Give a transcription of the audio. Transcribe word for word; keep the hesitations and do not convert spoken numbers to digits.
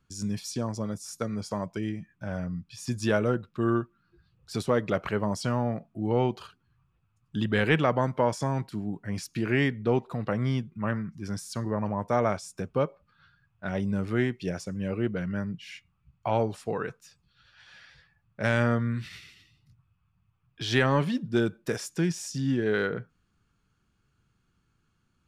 des inefficiences dans notre système de santé. Euh, puis si dialogue peut, que ce soit avec de la prévention ou autre, libérer de la bande passante ou inspirer d'autres compagnies, même des institutions gouvernementales à step up, à innover puis à s'améliorer, ben man, je suis all for it. Euh, j'ai envie de tester si... Euh,